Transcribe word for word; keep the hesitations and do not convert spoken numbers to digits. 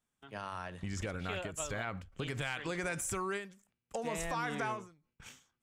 God. You just gotta not get stabbed. Look at that. Look at that syringe. Almost five thousand.